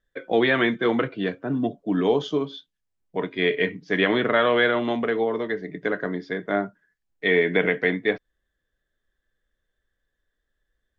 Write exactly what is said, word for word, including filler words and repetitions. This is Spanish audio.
Obviamente hombres que ya están musculosos, porque es- sería muy raro ver a un hombre gordo que se quite la camiseta eh, de repente